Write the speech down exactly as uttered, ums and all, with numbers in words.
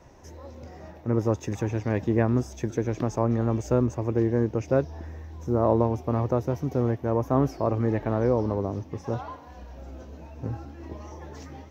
Buni biz hozir Chilcha Chashmaga kelganmiz. Chilcha Chashmasi olingandan bo'lsa, musofirda yurgan yurtdoshlar, sizlar Alloh subhanahu va taolosin tabriklar bosamiz. Farruh media kanaliga obuna bo'lamiz do'stlar.